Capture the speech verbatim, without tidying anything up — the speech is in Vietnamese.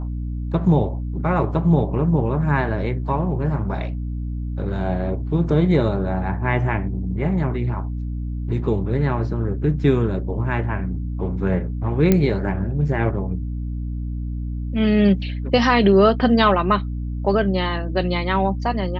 cấp một, bắt đầu cấp một, lớp một, lớp hai là em có một cái thằng bạn là cứ tới giờ là hai thằng dắt nhau đi học, đi cùng với nhau, xong rồi tới trưa là cũng hai thằng cùng về, không biết giờ thằng nó sao rồi. Ừ. Thế hai đứa thân nhau lắm à? Có gần nhà gần nhà nhau không? Sát nhà nhau?